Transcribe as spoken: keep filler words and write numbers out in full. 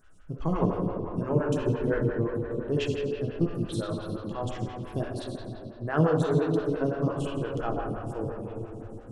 The Parliament, in order to declare the broken condition, had put themselves in a posture of defense, now exerted to the utmost their power and authority.